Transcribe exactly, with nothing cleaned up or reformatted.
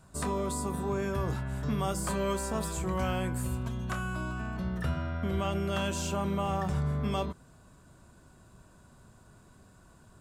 Source of will, my source of strength, my neshama, my